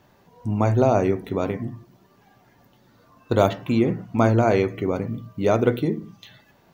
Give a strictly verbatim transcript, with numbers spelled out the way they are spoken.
महिला आयोग के बारे में, राष्ट्रीय महिला आयोग के बारे में याद रखिए।